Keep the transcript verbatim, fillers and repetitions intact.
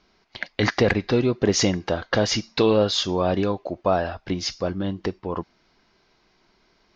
El territorio presenta casi toda su área ocupada principalmente por bosques.